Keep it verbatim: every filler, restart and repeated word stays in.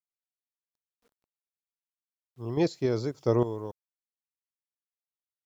немецкий язык второй урок